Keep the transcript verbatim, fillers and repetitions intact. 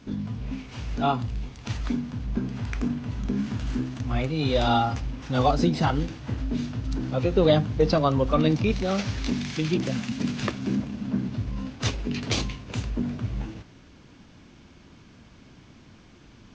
Đó. Máy thì uh, nhỏ gọn xinh xắn. Và tiếp tục em, bên trong còn một con link kit nữa. Link kit này.